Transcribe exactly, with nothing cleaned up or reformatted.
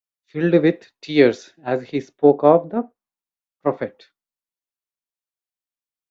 filled with tears as he spoke of the prophet.